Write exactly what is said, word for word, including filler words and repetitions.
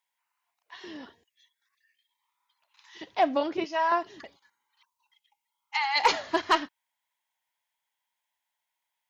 É bom que já